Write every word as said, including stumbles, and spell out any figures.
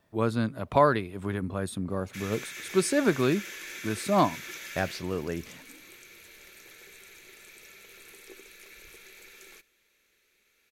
wasn't a party if we didn't play some Garth Brooks, specifically this song. Absolutely.